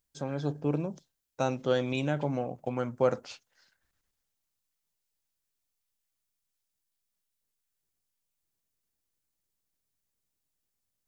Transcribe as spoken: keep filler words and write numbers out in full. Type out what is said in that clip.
son esos turnos, tanto en mina como, como en puerto.